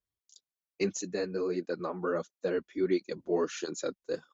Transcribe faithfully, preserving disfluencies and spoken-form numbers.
Incidentally, the number of therapeutic abortions at the